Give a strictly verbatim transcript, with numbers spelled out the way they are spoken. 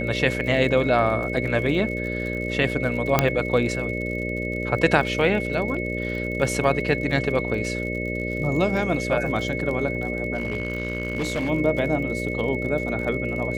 انا شايف ان هي اي دولة اجنبية، شايف ان الموضوع هيبقى كويس اوي. هتتعب شوية في الاول بس بعد كده الدنيا هتبقى كويسة. والله فاهم، انا ف... صراحه عشان كده بقول لك انا بحب اعمل ايه. بص عموما بقى بعيد عن الاستقرار وكده، فانا حابب ان انا اروح